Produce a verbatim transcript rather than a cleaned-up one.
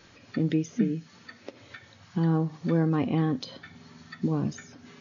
in B C, uh, where my aunt was.